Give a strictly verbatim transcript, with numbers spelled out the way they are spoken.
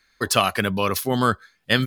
We're talking about a former M-